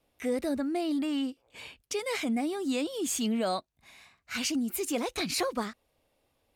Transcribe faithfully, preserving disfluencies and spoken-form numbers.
格斗的魅力真的很难用言语形容，还是你自己来感受吧。